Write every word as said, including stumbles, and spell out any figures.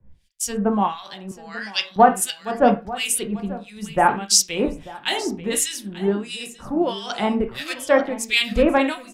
to the mall anymore. The mall like what's anymore. what's a place that you what's can use that much space? That I think space. This is really cool, and it would start to expand. Dave, I know